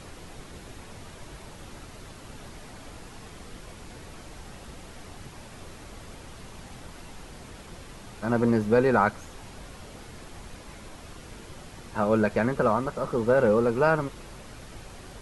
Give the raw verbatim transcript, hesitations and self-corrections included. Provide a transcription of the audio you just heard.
انا بالنسبه لي العكس. هقول لك، يعني انت لو عندك اخ صغير هيقول لك لا انا